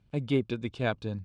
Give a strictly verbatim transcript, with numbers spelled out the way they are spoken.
I gaped at the captain.